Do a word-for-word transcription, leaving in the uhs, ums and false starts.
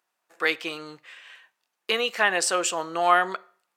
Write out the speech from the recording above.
breaking any kind of social norm